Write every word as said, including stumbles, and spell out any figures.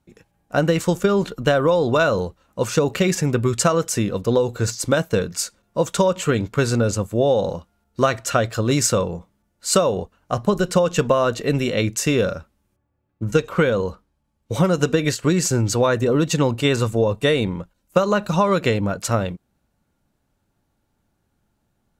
and they fulfilled their role well of showcasing the brutality of the Locusts' methods of torturing prisoners of war, like Tychaliso. So, I'll put the torture barge in the A tier. The Krill. One of the biggest reasons why the original Gears of War game felt like a horror game at times.